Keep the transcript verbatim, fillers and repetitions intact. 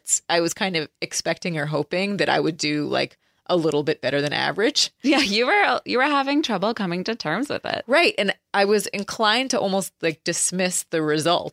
I was kind of expecting or hoping that I would do like a little bit better than average. Yeah, you were you were having trouble coming to terms with it. Right. And I was inclined to almost like dismiss the result